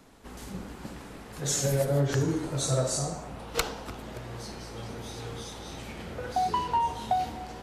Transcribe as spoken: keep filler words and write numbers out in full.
Est-ce qu'il y a un jour qu'on se rassemble?